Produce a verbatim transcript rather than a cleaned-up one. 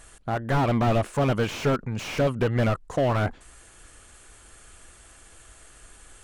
I got him by the front of his shirt and shoved him in a corner.